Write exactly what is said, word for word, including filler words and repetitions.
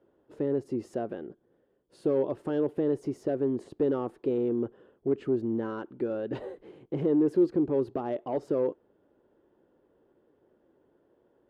Fantasy seven. So a Final Fantasy seven spin-off game, which was not good. And this was composed by also